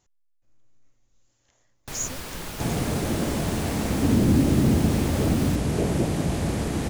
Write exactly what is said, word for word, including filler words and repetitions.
все танки.